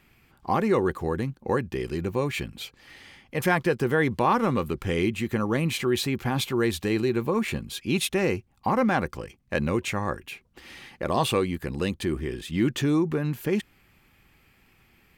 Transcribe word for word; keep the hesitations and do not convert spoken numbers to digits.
audio recording, or daily devotions. In fact, at the very bottom of the page, you can arrange to receive Pastor Ray's daily devotions each day automatically at no charge. And also, you can link to his YouTube and Facebook.